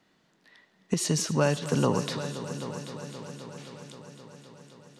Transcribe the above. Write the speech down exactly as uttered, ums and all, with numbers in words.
This is the word of the Lord.